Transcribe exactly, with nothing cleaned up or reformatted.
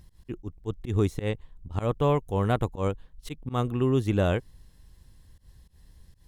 উৎপত্তি হৈছে ভাৰতৰ কৰ্ণাটকৰ চিক্কামাগলুৰু জিলাৰ